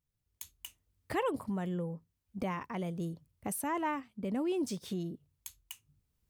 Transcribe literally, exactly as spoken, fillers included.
karin kumallo da alale, kasala da nauyin jiki.